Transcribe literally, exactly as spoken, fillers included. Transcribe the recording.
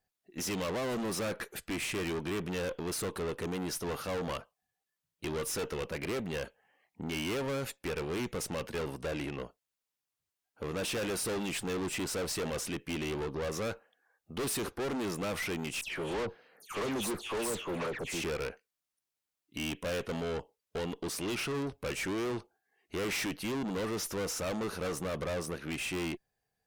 Зимовал Нузак в пещере у гребня высокого каменистого холма. И вот с этого-то гребня Неева впервые посмотрел в долину. Вначале солнечные лучи совсем ослепили его глаза, до сих пор не знавшие ничего, кроме густого шума пещеры. И поэтому он услышал, почуял и ощутил множество самых разнообразных вещей,